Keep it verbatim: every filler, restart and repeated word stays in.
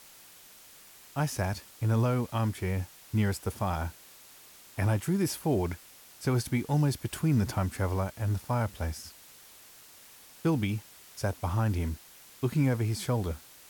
I sat in a low armchair nearest the fire, and I drew this forward so as to be almost between the time traveller and the fireplace. Philby sat behind him, looking over his shoulder